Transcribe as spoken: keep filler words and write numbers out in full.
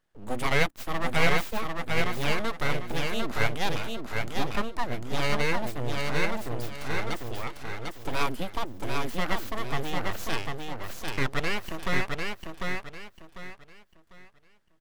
गुजरात सर्वकारस्य विज्ञानतान्त्रिकी भागीरथी भागीरथीविज्ञानं संस्थानं संस्थानस्य प्राधिकद्राज्यवस्त्रतमेव क्षेपणे